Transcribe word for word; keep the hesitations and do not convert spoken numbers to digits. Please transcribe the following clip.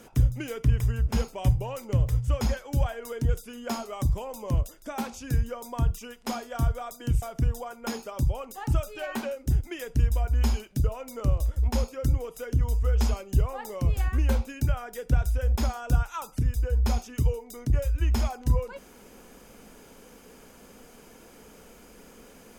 Native free paper bun. So get wild when you see her come. Cause she your man trick by her rabbit. I feel one night of fun. But so tell them, matey body it done. But you know say you fresh and young. Matey now get a send call an accident. Cause she hungry get lick and run.